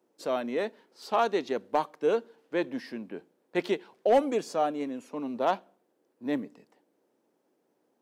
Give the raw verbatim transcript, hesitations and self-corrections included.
saniye sadece baktı ve düşündü. Peki on bir saniyenin sonunda ne mi dedi?